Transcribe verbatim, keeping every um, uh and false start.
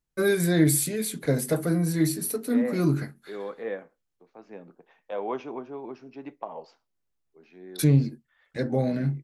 Exercício, cara. Você tá fazendo exercício, tá É, tranquilo, cara. eu é, tô fazendo, cara. É, hoje, hoje, hoje é um dia de pausa. Hoje eu tô, se- Sim, é bom, hoje, né?